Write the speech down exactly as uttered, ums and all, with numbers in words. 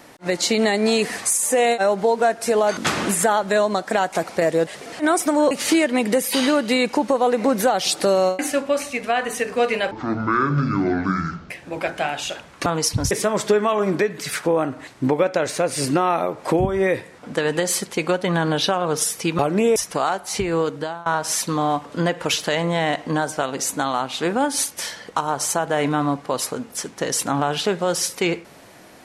Većina njih se obogatila za veoma kratak period. Na osnovu firmi gde su ljudi kupovali bud zašto. Se u posljednjih dvadeset godina promenio lik bogataša. Imali smo se. Samo što je malo identifikovan bogataš, sad se zna ko je. devedesetih godina, nažalost, imali nije situaciju da smo nepoštenje nazvali snalažljivost, a sada imamo posljedice te snalažljivosti.